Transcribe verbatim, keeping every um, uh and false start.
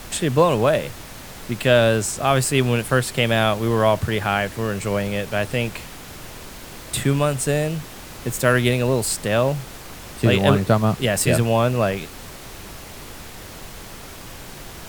actually blown away, because obviously when it first came out, we were all pretty hyped. We were enjoying it, but I think two months in, it started getting a little stale. Season like, one, you're talking about? Yeah, season yeah. one. Like,